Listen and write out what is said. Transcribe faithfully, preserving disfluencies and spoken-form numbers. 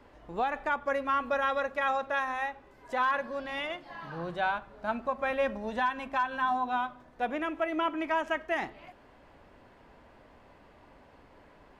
वर्ग का परिमाप बराबर क्या होता है, चार गुने भुजा। तो हमको पहले भुजा निकालना होगा, तभी ना हम परिमाप निकाल सकते हैं।